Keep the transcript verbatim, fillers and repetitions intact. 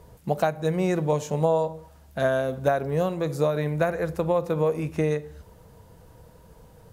مقدمه با شما در میان بگذاریم در ارتباط با ای که